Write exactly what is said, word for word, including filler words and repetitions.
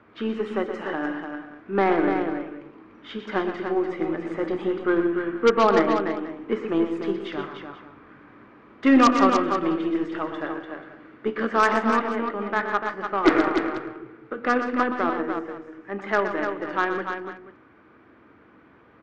Jesus said to her, Mary. She turned towards him and said in Hebrew, Rabboni, this means teacher. Do not hold on to me, Jesus told her, because I have not yet gone back up to the Father, but go to my brothers and tell them that I am